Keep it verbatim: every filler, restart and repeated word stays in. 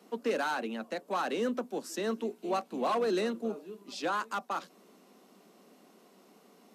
alterarem até quarenta por cento o atual elenco já a partir